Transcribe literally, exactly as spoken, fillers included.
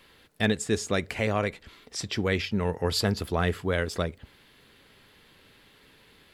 And it's this like chaotic situation or, or sense of life where it's like,